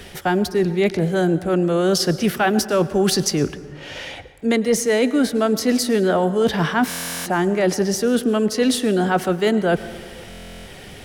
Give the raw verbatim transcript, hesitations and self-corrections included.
fremstille virkeligheden på en måde, så de fremstår positivt. Men det ser ikke ud, som om tilsynet overhovedet har haft tanke. Altså det ser ud, som om tilsynet har forventet